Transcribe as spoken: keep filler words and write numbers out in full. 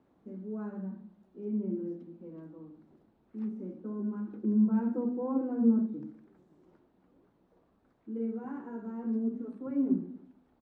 se guarda en el refrigerador y se toma un vaso por las noches. Le va a dar mucho sueño.